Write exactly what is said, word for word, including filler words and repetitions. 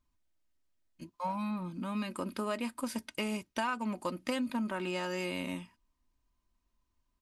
No, no, me contó varias cosas. Eh, estaba como contento en realidad de...